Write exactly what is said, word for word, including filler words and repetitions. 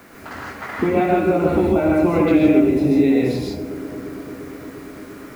We haven't done a full band story journey in two years.